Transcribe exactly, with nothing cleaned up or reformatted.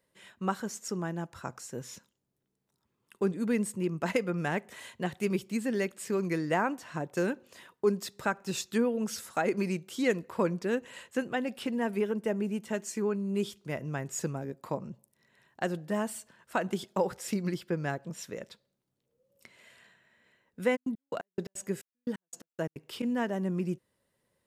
Mach es zu meiner Praxis. Und übrigens nebenbei bemerkt, nachdem ich diese Lektion gelernt hatte und praktisch störungsfrei meditieren konnte, sind meine Kinder während der Meditation nicht mehr in mein Zimmer gekommen. Also das fand ich auch ziemlich bemerkenswert. Wenn du also das Gefühl hast, dass deine Kinder deine Meditation